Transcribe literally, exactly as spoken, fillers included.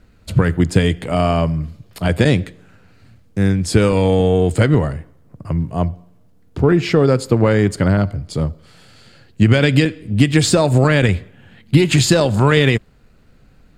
break we take, um, I think, until February. I'm I'm pretty sure that's the way it's going to happen. So you better get get yourself ready. Get yourself ready.